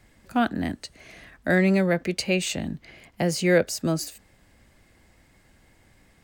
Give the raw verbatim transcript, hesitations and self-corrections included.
continent, earning a reputation as Europe's most